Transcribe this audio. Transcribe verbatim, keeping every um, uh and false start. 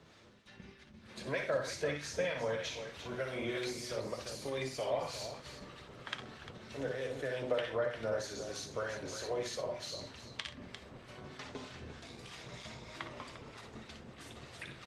To make our steak sandwich, we're going to use some soy sauce. I wonder if anybody recognizes this brand of soy sauce.